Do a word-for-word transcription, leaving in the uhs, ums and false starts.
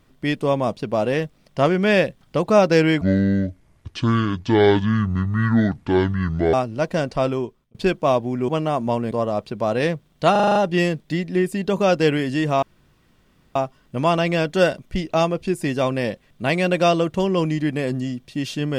ပေးသွားမှာဖြစ်ပါတယ်ဒါပေမဲ့ဒုက္ခသည်တွေကိုအထင်အသာကြီးမိမိတို့တိုင်းပြည်မှာလက်ခံထားလို့ဖြစ်ပါဘူးလို့မနမောင်းလင်းသွားတာဖြစ်ပါတယ်ဒါအပြင်ဒီလေစီဒုက္ခသည်တွေအရေးဟာမြန်မာနိုင်ငံအတွက်ဖိအားမဖြစ်စေကြောင်းနဲ့နိုင်ငံတကာလှုပ်ထုံးလုံနည်းတွေနဲ့အညီဖြည့်ရှင်း